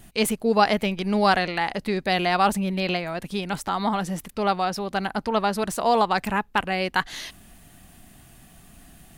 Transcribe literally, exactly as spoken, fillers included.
esikuva etenkin nuorille tyypeille ja varsinkin niille, joita kiinnostaa mahdollisesti tulevaisuudessa olla vaikka räppäreitä.